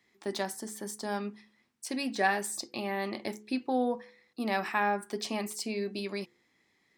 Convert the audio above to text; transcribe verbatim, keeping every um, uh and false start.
the justice system to be just, and if people, you know, have the chance to be re-